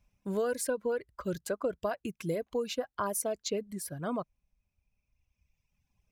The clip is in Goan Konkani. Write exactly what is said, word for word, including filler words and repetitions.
वर्सभर खर्च करपा इतलेय पयशे आसातशे दिसना म्हाका.